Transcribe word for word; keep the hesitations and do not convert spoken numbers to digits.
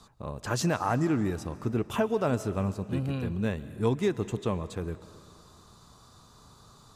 어, 자신의 안위를 위해서 그들을 팔고 다녔을 가능성도 있기 음흠. 때문에 여기에 더 초점을 맞춰야 될 것 같아요.